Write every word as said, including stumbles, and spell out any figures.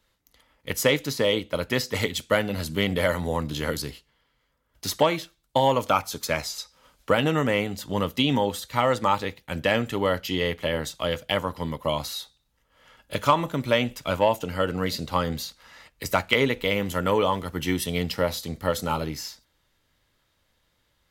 It's safe to say that at this stage, Brendan has been there and worn the jersey. Despite all of that success, Brendan remains one of the most charismatic and down-to-earth G A A players I have ever come across. A common complaint I've often heard in recent times is that Gaelic games are no longer producing interesting personalities.